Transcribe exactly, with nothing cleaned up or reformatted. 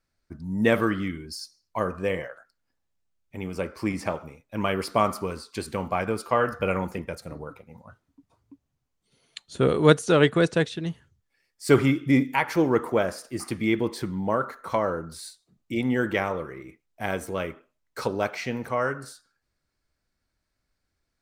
would never use are there. And he was like, please help me. And my response was, just don't buy those cards, but I don't think that's going to work anymore. So what's the request actually? So he, the actual request is to be able to mark cards in your gallery as like collection cards.